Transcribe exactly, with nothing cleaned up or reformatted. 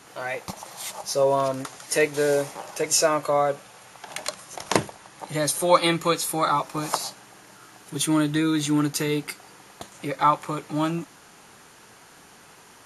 Alright, so um, take the take the sound card. It has four inputs, four outputs. What you want to do is you want to take your output one,